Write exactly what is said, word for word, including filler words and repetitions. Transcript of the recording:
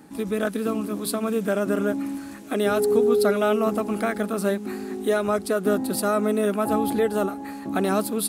ते बेरात्री जाऊन त्या ऊसामध्ये धरा धरलं आणि आज खूप ऊस चांगला आणला होता. पण काय करता साहेब, या मागच्या सहा महिने माझा ऊस लेट झाला आणि हाच ऊस